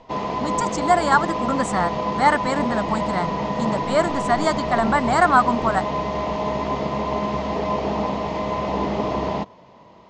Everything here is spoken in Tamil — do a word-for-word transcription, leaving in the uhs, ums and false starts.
மிச்ச சில்லறையாவது கொடுங்க சார். வேற பேருந்துல போய்க்கிறேன். இந்த பேருந்து சரியாகி கிளம்ப நேரமாகும் போல.